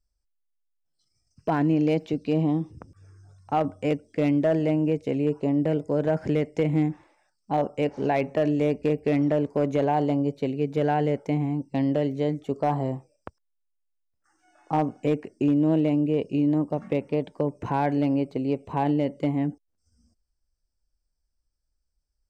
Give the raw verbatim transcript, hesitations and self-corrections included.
पानी ले चुके हैं। अब एक कैंडल लेंगे। चलिए कैंडल को रख लेते हैं। अब एक लाइटर लेके कैंडल को जला लेंगे। चलिए जला लेते हैं। कैंडल जल चुका है। अब एक इनो लेंगे। इनो का पैकेट को फाड़ लेंगे। चलिए फाड़ लेते हैं।